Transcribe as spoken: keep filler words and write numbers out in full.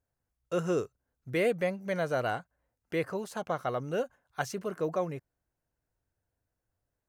ओहो, बे बेंक मेनेजारआ बेखौ साफा खालामनो आसिफोरखौ गावनि